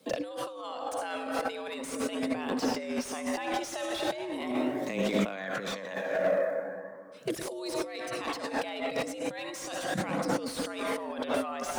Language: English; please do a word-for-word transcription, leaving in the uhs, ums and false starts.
an awful lot um, for the audience to think about to do. So thank you so much for being here. Thank you, Chloe. I appreciate it. It's always great to catch up with Gabe because he brings such practical, straightforward advice